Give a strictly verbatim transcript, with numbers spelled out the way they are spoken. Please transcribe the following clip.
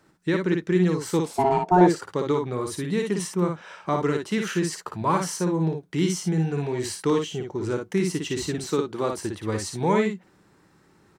я предпринял собственный поиск подобного свидетельства, обратившись к массовому письменному источнику за тысяча семьсот двадцать восьмой